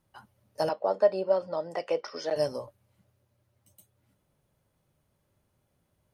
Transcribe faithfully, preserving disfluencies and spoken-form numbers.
de la qual deriva el nom d'aquest rosegador.